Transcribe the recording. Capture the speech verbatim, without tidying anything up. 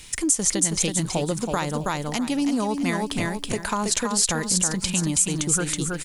consisted in taking hold of the bridle and giving the old mare a kick that caused her to start instantaneously to her feet.